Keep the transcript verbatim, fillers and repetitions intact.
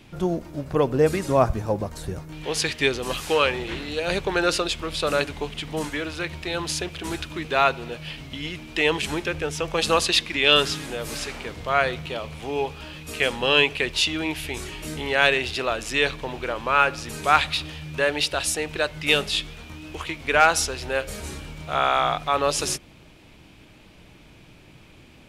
Um problema enorme, Raul Maxwell. Com certeza, Marconi. E a recomendação dos profissionais do Corpo de Bombeiros é que tenhamos sempre muito cuidado, né? E tenhamos muita atenção com as nossas crianças, né? Você que é pai, que é avô, que é mãe, que é tio, enfim, em áreas de lazer como gramados e parques, devem estar sempre atentos, porque graças, né, a, a nossa